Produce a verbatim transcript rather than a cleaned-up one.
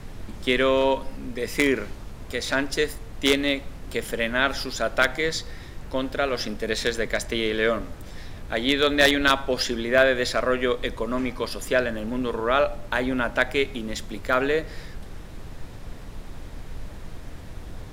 Quiero decir que Sánchez tiene que frenar sus ataques contra los intereses de Castilla y León. Allí donde hay una posibilidad de desarrollo económico-social en el mundo rural, hay un ataque inexplicable